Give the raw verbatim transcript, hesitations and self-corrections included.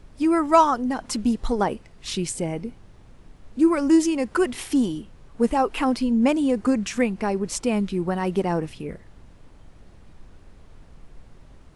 "You are wrong not to be polite," she said. "You are losing a good fee. Without counting many a good drink I would stand you when I get out of here."